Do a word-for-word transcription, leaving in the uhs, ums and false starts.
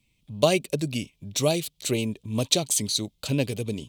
Bike ꯑꯗꯨꯒꯤ drive train ꯃꯆꯥꯛꯁꯤꯡꯁꯨ ꯈꯟꯅꯒꯗꯕꯅꯤ꯫